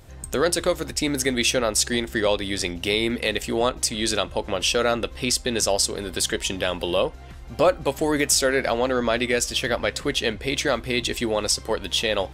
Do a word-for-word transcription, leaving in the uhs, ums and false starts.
The rental code for the team is going to be shown on screen for you all to use in game, and if you want to use it on Pokemon Showdown, the paste bin is also in the description down below. But before we get started, I want to remind you guys to check out my Twitch and Patreon page if you want to support the channel.